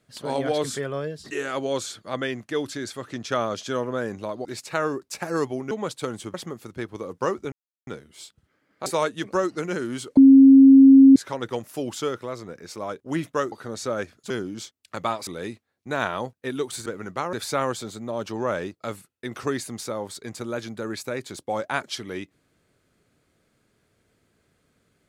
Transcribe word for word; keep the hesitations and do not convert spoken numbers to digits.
That's what I you're was, asking for your lawyers? Yeah, I was. I mean, guilty as fucking charged, do you know what I mean? Like, what this ter- terrible news almost turned into embarrassment for the people that have broke the news. It's like, you broke the news, it's kind of gone full circle, hasn't it? It's like, we've broke, what can I say, news about Lee. Now, it looks as a bit of an embarrassment if Saracens and Nigel Ray have increased themselves into legendary status by actually